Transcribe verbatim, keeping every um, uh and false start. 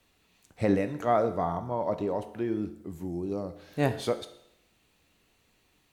halvanden grad varmere, og det er også blevet vådere. Ja. Så